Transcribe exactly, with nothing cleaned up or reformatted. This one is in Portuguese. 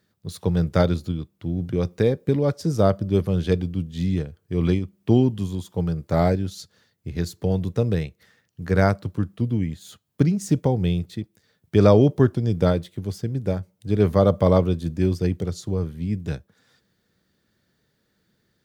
nos comentários do YouTube ou até pelo WhatsApp do Evangelho do Dia. Eu leio todos os comentários e respondo também. Grato por tudo isso, principalmente pela oportunidade que você me dá de levar a palavra de Deus aí para a sua vida.